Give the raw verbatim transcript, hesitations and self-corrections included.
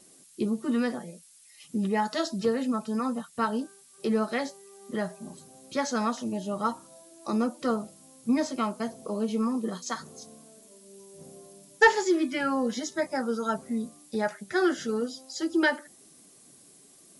et beaucoup de matériel. Les libérateurs se dirigent maintenant vers Paris et le reste de la France. Pierre Savin s'engagera en octobre mille neuf cent quarante-quatre au régiment de la Sarthe. Ça fait cette vidéo, j'espère qu'elle vous aura plu et appris plein de choses, ce qui m'a plu.